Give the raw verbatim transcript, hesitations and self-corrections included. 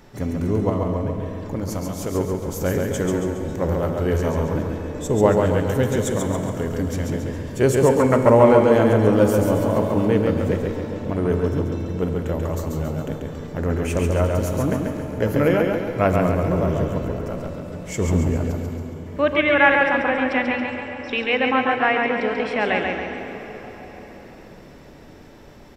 గందులు బాగున్నాయి, కొన్ని సమస్యలు వస్తాయి, చెడు ప్రభావాలు తెలియజేయాలి. సో వాటిని రెక్టిఫై చేసుకోవడం మాత్రం ప్రయత్నించండి. చేసుకోకుండా పర్వాలేదు అని వదిలేస్తే మాత్రం అప్పుడు ఉండే ఇబ్బంది మనకు రేపు ఇబ్బంది పెట్టే అవకాశం ఉంది. కాబట్టి అటువంటి విషయాలు జాగ్రత్త తీసుకోండి. డెఫినెట్గా రాజమార్గంలో రాజకీయ శుభం చేయాలి. పూర్తి వివరాలకు సంప్రదించండి శ్రీ వేదమాత గాయత్రి జ్యోతిష్యాలయం.